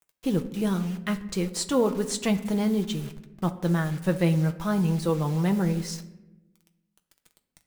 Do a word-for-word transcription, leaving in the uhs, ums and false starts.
He looked young, active, stored with strength and energy, not the man for vain repinings or long memories.